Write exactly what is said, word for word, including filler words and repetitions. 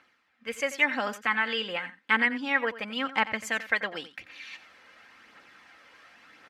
This is your host, Ana Lilia, and I'm here with a new episode for the week.